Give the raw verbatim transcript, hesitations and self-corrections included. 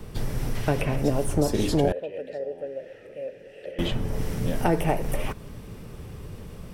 Okay, no, it's much more complicated than that. Yeah. Yeah. Okay.